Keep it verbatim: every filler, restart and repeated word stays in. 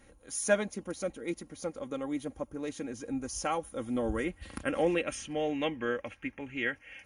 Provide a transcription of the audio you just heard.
seventy percent or eighty percent of the Norwegian population is in the south of Norway, and only a small number of people here.